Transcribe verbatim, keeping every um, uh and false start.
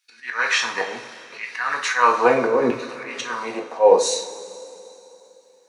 Erection day, okay, down the trail, going, going into the major and medial pose.